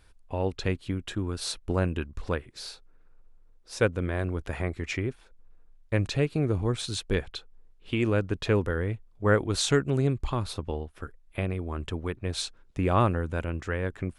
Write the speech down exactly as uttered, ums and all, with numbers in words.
"I'll take you to a splendid place," said the man with the handkerchief, and taking the horse's bit, he led the tilbury where it was certainly impossible for anyone to witness the honor that Andrea conferred